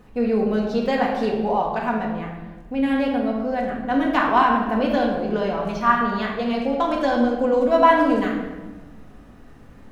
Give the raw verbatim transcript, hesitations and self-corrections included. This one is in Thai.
อยู่ๆมึงคิดได้แบบถีบกูออกก็ทำแบบเนี้ยไม่น่าเรียกกันว่าเพื่อนอะแล้วมันกะว่ามันจะไม่เจอหนูอีกเลยเหรอในชาตินี้อะยังไงกูต้องไปเจอมึงกูรู้ด้วยบ้านมึงอยู่ไหน